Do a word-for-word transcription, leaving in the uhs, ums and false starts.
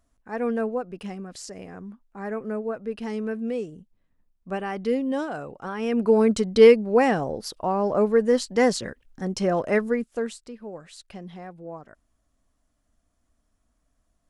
I don't know what became of Sam. I don't know what became of me. But I do know I am going to dig wells all over this desert until every thirsty horse can have water.